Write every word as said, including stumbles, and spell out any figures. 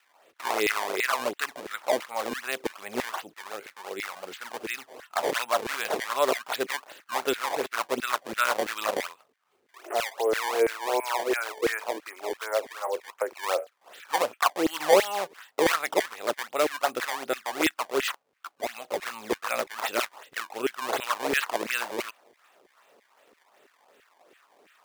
que era un auténtico recurso com a vindre porque venía de superior categoría, como por exemplo pedir hasta Alba Ribes, jugador, antes de tot, moltes gràcies per aprendre la cuidada de Vilarreal. No, pues no havia de ser Santi, moltes gràcies a vostra particular. Home, ha pogut molt, jo la recorde, la temporada vuitanta-set vuitanta-vuit, pues, com molta gent veterana coneixerà el currículum de Alba Ribes, que venia de jugar